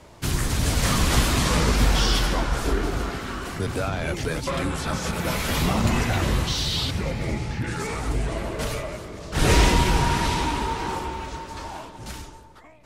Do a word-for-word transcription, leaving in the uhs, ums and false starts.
The Dire best do something about the monsters. Double kill.